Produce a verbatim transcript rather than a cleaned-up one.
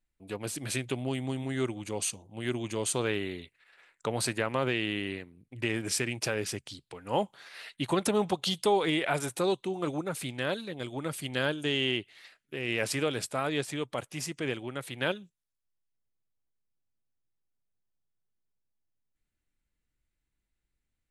Yo me, me siento muy, muy, muy orgulloso, muy orgulloso de, ¿cómo se llama? De, de, de ser hincha de ese equipo, ¿no? Y cuéntame un poquito, eh, ¿has estado tú en alguna final? ¿En alguna final de, de- has ido al estadio, has sido partícipe de alguna final?